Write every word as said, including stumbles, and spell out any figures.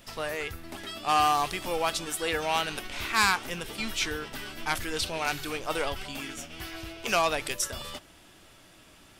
play. Uh, people are watching this later on in the past, in the future, after this one when I'm doing other L Ps. You know, all that good stuff.